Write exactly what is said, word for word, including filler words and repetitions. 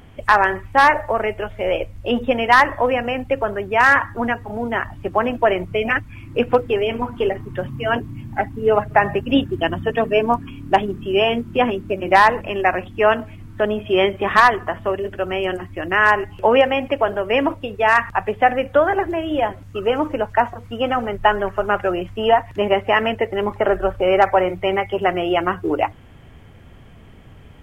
avanzar o retroceder. En general, obviamente, cuando ya una comuna se pone en cuarentena es porque vemos que la situación ha sido bastante crítica. Nosotros vemos las incidencias en general en la región son incidencias altas sobre el promedio nacional. Obviamente, cuando vemos que ya, a pesar de todas las medidas, si vemos que los casos siguen aumentando en forma progresiva, desgraciadamente tenemos que retroceder a cuarentena, que es la medida más dura.